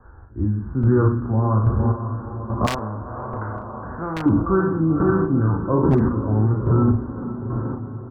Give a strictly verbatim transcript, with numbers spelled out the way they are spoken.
It's their flaws. Um, some pretty, you know, okay performances.